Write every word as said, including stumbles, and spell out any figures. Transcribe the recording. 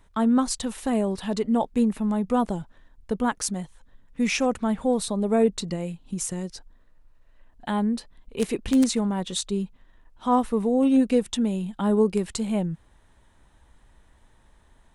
I must have failed had it not been for my brother, the blacksmith, who shod my horse on the road today," he said. "And, if it please your Majesty, half of all you give to me I will give to him."